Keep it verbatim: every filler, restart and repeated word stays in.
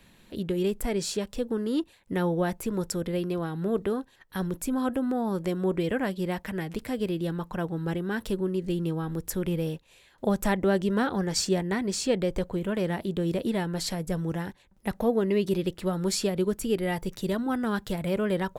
indo iria itarĩ cia kĩguni na ũgwati mũtũrĩre-inĩ wa mũndũ, amu ti maũndũ mothe mũndũ eroragĩra kana thikagĩrĩria makoragwo marĩ ma kĩguni thĩinĩ wa mũtũrĩre. O ta andũ agima, ona ciana nĩ ciendete kwĩrorera indo iria iramacanjamũra, na koguo nĩ wĩigĩrĩrĩki wa mũciari gũtigĩrĩra atĩ kĩrĩa mwana wake arerorera